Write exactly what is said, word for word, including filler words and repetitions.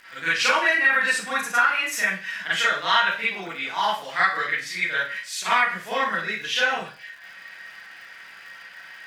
A good showman never disappoints its audience, and I'm sure a lot of people would be awful heartbroken to see their star performer leave the show.